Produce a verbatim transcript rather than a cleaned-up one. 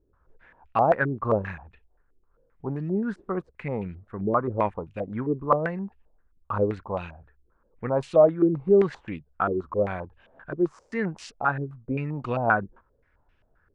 I am glad. When the news first came from Wadi Halfa that you were blind, I was glad. When I saw you in Hill Street, I was glad. Ever since I have been glad.